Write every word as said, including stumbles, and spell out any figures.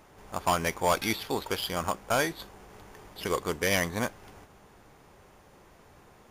I find they're quite useful, especially on hot days. Still got good bearings in it.